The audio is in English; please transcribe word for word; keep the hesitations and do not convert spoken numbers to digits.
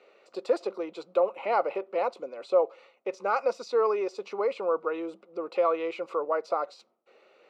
statistically just don't have a hit batsman there. So it's not necessarily a situation where Abreu's the retaliation for a White Sox